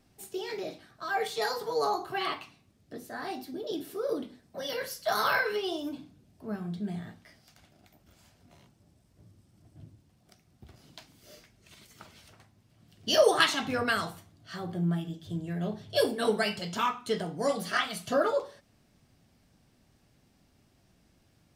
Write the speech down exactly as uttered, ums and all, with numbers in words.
Stand it. Our shells will all crack. Besides, we need food. We are starving, groaned Mac. You hush up your mouth, howled the mighty King Yertle. You've no right to talk to the world's highest turtle.